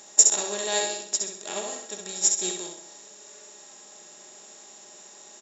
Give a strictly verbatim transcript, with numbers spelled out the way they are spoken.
I would like to I want to be stable.